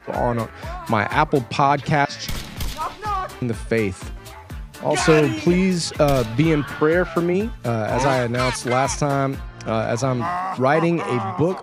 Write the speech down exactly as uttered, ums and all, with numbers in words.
on my Apple Podcasts in the faith. Also, please uh, be in prayer for me, uh, as I announced last time, uh, as I'm writing a book